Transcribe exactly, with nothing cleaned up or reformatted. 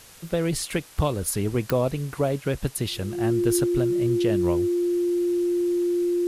a very strict policy regarding grade repetition and discipline in general.